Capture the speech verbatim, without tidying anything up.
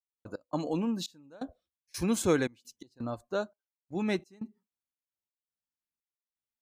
Ama onun dışında şunu söylemiştik geçen hafta. Bu metin